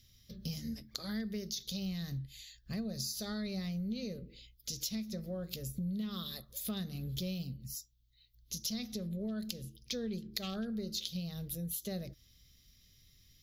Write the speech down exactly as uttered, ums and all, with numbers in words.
In the garbage can. I was sorry I knew. Detective work is not fun and games. Detective work is dirty garbage cans instead of